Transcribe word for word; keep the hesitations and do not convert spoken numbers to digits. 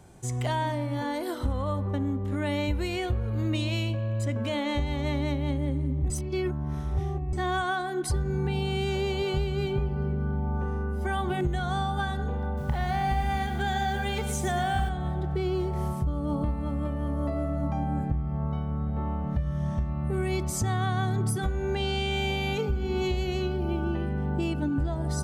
Sky, I hope and pray we'll meet again. Steer down to me from where no one ever returned before. Return to me, even lost.